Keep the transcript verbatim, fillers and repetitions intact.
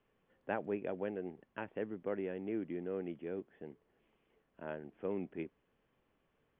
that week I went and asked everybody I knew, do you know any jokes? And and phoned people.